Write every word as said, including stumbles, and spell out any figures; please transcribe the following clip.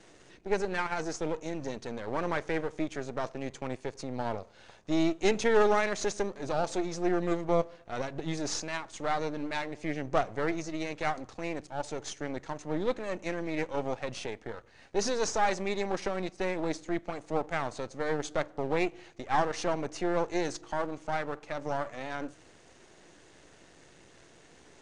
because it now has this little indent in there. One of my favorite features about the new twenty fifteen model. The interior liner system is also easily removable. Uh, that uses snaps rather than Magnifusion, but very easy to yank out and clean. It's also extremely comfortable. You're looking at an intermediate oval head shape here. This is a size medium we're showing you today. It weighs three point four pounds, so it's a very respectable weight. The outer shell material is carbon fiber, Kevlar, and